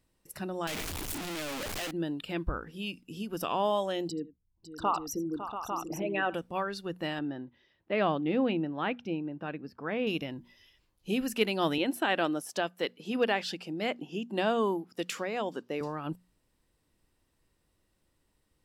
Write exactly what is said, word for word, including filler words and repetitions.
It's kind of like, you know, Edmund Kemper. He he was all into cops and would cops cops and hang out at bars with them, and they all knew him and liked him and thought he was great. And he was getting all the insight on the stuff that he would actually commit, and he'd know the trail that they were on.